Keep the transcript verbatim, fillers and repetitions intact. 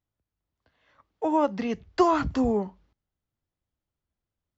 одри тоту